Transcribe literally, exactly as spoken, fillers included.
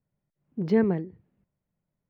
جمل.